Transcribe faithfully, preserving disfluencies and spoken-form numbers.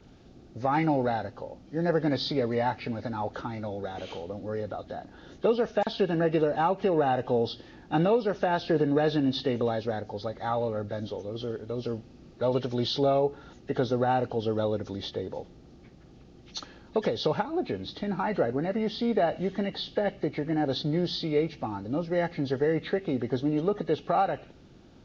Vinyl radical. You're never going to see a reaction with an alkynyl radical. Don't worry about that. Those are faster than regular alkyl radicals, and those are faster than resonance-stabilized radicals like allyl or benzyl. Those are, those are relatively slow because the radicals are relatively stable. Okay, so halogens, tin hydride, whenever you see that, you can expect that you're going to have a new C H bond. And those reactions are very tricky because when you look at this product,